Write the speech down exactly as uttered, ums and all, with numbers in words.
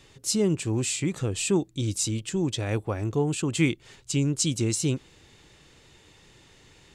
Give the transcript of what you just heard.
建筑许可数以及住宅完工数据，经季节性